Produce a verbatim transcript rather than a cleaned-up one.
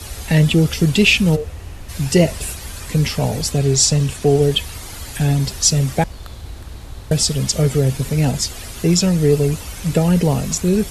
and your traditional depth controls, that is send forward and send back precedence over everything else. These are really guidelines. They're the